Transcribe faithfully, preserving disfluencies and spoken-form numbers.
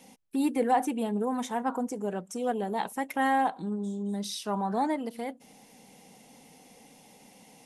في دلوقتي بيعملوه، مش عارفة كنتي جربتيه ولا لا، فاكرة م- مش رمضان اللي فات؟